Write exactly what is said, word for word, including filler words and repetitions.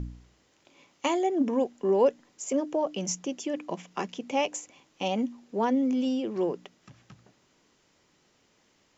Allanbrooke Road, Singapore Institute of Architects and Wan Lee Road.